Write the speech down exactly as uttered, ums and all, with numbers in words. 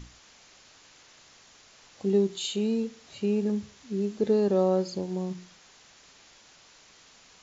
включи фильм игры разума